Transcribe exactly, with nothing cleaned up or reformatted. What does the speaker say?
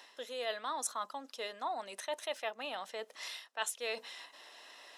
réellement, on se rend compte que non, on est très, très fermé, en fait. Parce que